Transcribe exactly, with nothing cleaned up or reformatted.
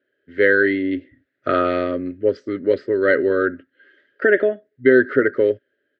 very um, what's the what's the right word? Critical. Very critical